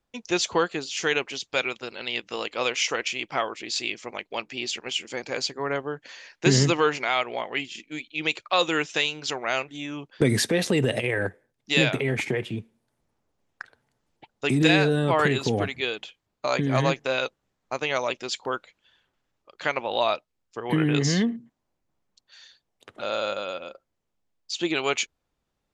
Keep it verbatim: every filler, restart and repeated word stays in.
think this quirk is straight up just better than any of the like other stretchy powers we see from like One Piece or Mister Fantastic or whatever. This is the Hmm. version I would want where you you make other things around you. Like especially the air. Make the Yeah, air stretchy. like It is that uh part pretty is pretty cool. good. I like I Hmm like that. I think I like this quirk kind of a lot for what it is. hmm Uh, Speaking of which,